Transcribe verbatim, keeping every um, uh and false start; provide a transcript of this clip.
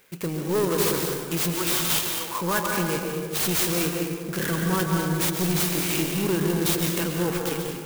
Битым голосом и мощной ухватками всей своей громадной мускулистой фигуры рыночной торговки.